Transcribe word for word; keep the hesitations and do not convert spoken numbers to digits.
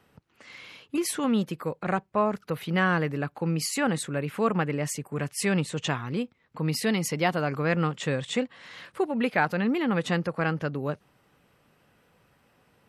Il suo mitico rapporto finale della Commissione sulla riforma delle assicurazioni sociali, commissione insediata dal governo Churchill, fu pubblicato nel millenovecentoquarantadue.